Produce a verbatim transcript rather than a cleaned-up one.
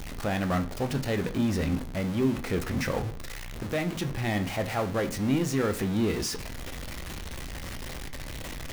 plan around quantitative easing and yield curve control. The Bank of Japan had held rates near zero for years,